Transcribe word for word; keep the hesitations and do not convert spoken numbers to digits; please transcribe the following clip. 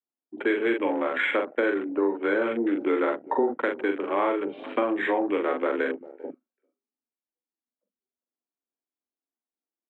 enterré dans la chapelle d'Auvergne de la cocathédrale Saint-Jean de la Valette.